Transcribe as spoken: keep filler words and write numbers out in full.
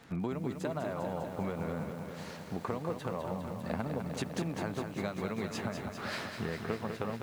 뭐 이런 거 있잖아요. 보면은 뭐 그런 것처럼 하는 거 집중 단속 기간 뭐 이런 거 있잖아요. 예, 그런 것처럼